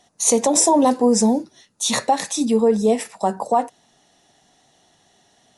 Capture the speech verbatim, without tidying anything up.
Cet ensemble imposant tire parti du relief pour accroître